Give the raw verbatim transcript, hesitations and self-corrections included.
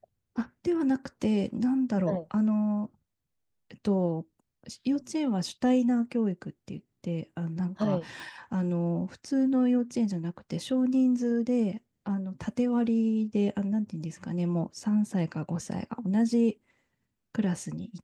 あ、ではなくて、なんだろう、はい。あの、えっと、幼稚園はシュタイナー教育って言って、あ、なんか、はい。あの、普通の幼稚園じゃなくて、少人数で、あの、縦割りで、あ、なんていうんですかね、もうさんさいかごさいが同じクラスにい